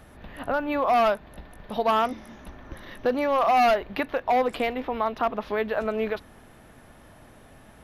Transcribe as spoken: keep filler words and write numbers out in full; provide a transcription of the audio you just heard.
And then you, uh, hold on. Then you, uh, get the, all the candy from on top of the fridge, and then you get